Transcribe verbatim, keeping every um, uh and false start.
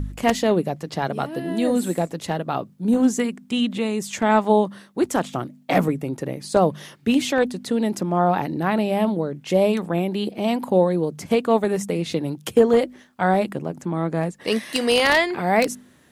Kesha. We got to chat about yes. the news. We got to chat about music, D Js, travel. We touched on everything today. So be sure to tune in tomorrow at nine a.m. where Jay, Randy, and Corey will take over the station and kill it. All right. Good luck tomorrow, guys. Thank you, man. All right.